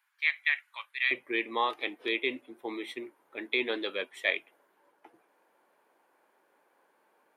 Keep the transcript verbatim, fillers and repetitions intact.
Check that copyright, trademark, and patent information contained on the website.